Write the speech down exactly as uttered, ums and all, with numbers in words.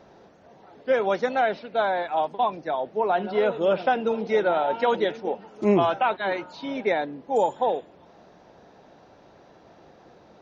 对，我现在是在啊、呃、旺角波兰街和山东街的交界处，嗯，啊、呃，大概七点过后。